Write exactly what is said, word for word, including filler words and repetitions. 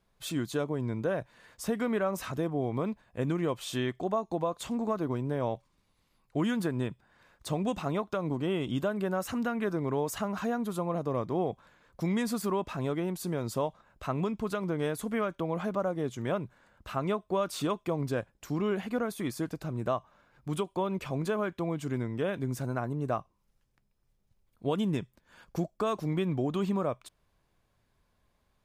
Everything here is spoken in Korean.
없이 유지하고 있는데 세금이랑 사 대 보험은 애누리 없이 꼬박꼬박 청구가 되고 있네요. 오윤재님, 정부 방역당국이 이 단계나 삼 단계 등으로 상하향 조정을 하더라도 국민 스스로 방역에 힘쓰면서 방문 포장 등의 소비활동을 활발하게 해주면 방역과 지역경제 둘을 해결할 수 있을 듯합니다. 무조건 경제활동을 줄이는 게 능사는 아닙니다. 원희님, 국가 국민 모두 힘을 합쳐